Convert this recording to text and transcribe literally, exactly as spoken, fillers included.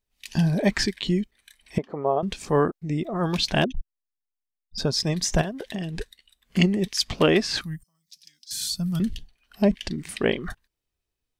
uh, execute a command for the armor stand. So it's named stand, and in its place we're going to do summon item frame.